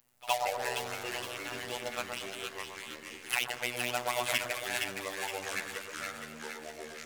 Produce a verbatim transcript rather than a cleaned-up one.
ใครจะไปรู้ว่าใครจะ